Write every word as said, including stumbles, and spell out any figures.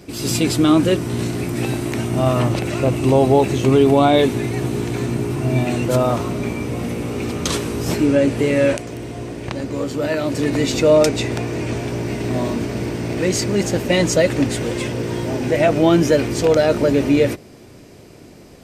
sixty-six mounted, uh, got the low voltage rewired, and uh, see right there, that goes right onto the discharge. Um, basically it's a fan cycling switch. Um, they have ones that sort of act like a V F